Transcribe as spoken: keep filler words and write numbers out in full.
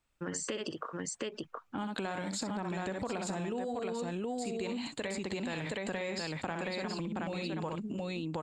estético, como estético. Ah, claro, exactamente, ah, claro, por la salud, por la salud. Si tienes estrés, si tienes estrés, estrés, estrés para mí es muy, muy importante.